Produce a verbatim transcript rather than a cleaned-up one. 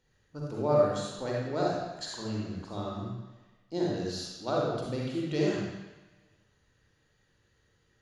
But the water's quite wet, exclaimed the clown, and is liable to make you damp.